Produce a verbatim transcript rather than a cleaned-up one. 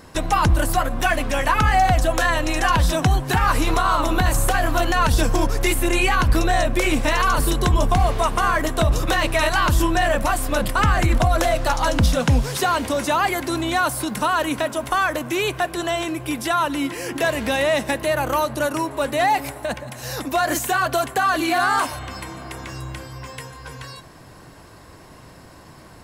पात्र स्वर्ग गड़गड़ाए जो मैं निराश हूँ, त्राहिमाम मैं सर्वनाश हूँ, तीसरी आंख में भी है आंसू, तुम हो पहाड़ तो मैं कैलाश हूँ, मेरे भस्मधारी भोले का अंश हूँ, शांत हो जा ये दुनिया सुधारी है, जो फाड़ दी है तूने इनकी जाली, डर गए है तेरा रौद्र रूप देख बरसा दो तालियां।